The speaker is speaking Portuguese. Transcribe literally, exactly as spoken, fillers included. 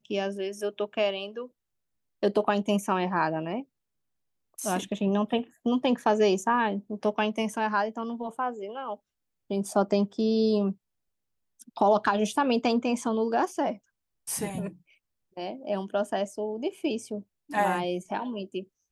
que às vezes eu tô querendo, eu tô com a intenção errada, né? Eu acho Sim. que a gente não tem, não tem que fazer isso. Ah, eu tô com a intenção errada, então não vou fazer. Não. A gente só tem que colocar justamente a intenção no lugar certo. Sim. Né? É um processo difícil, É. mas realmente